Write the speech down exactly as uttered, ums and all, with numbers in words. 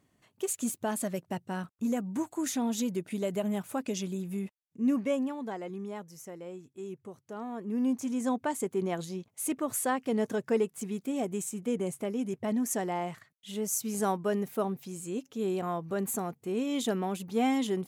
Qu'est-ce qui se passe avec papa? Il a beaucoup changé depuis la dernière fois que je l'ai vu. Nous baignons dans la lumière du soleil et pourtant, nous n'utilisons pas cette énergie. C'est pour ça que notre collectivité a décidé d'installer des panneaux solaires. Je suis en bonne forme physique et en bonne santé, je mange bien, je ne